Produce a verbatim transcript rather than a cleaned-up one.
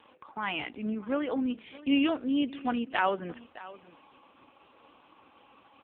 client, and you really only, you don't need twenty thousand